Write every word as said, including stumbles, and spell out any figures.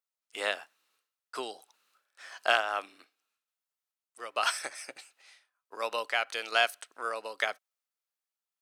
Yeah. Cool. Um, robot. Robo Captain left. Robo Captain.